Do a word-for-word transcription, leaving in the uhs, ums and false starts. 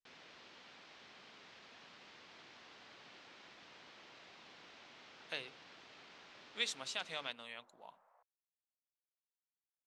哎，为什么夏天要买能源股啊？